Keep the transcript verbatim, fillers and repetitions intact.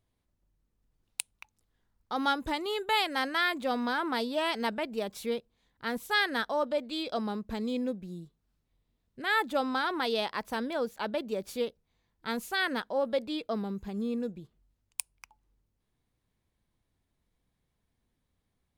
Ɔmampanin bɛn Nana Adjo Mahama yɛ n'abɛdiakyire ansa na ɔrebɛdi ɔmampanin no bi. Na Adjo Mahama yɛ Atta Mills abɛdiakyire ansa na ɔrebɛdi ɔmampanin no bi.